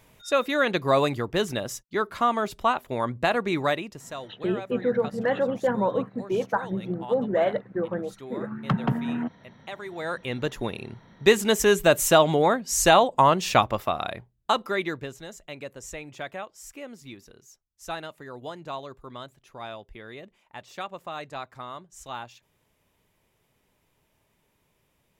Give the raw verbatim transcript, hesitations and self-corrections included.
So if you're into growing your business, your commerce platform better be ready to sell wherever your customers are scrolling or strolling on the web, in store, in their feed, and everywhere in between. Businesses that sell more sell on Shopify. Upgrade your business and get the same checkout Skims uses. Sign up for your one dollar per month trial period at shopify.com slash